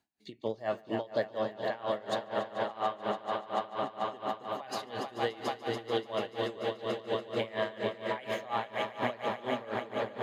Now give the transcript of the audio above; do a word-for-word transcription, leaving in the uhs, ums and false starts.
People have multi-billion dollars. The question is, do they, do they really want to do it? And I thought, like Bloomberg,